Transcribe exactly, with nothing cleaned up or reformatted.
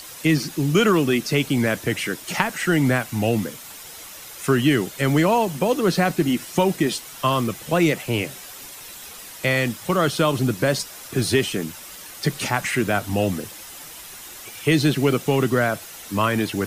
is literally taking that picture, capturing that moment for you. And we all, both of us have to be focused on the play at hand and put ourselves in the best position to capture that moment. His is with a photograph, mine is with